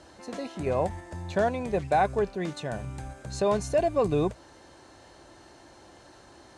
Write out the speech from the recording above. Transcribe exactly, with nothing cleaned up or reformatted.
to the heel, turning the backward three turn. So instead of a loop,